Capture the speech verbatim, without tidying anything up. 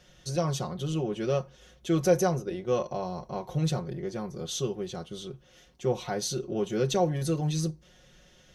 是这样想，就是我觉得就在这样子的一个啊啊、呃呃、空想的一个这样子的社会下，就是就还是我觉得教育这东西是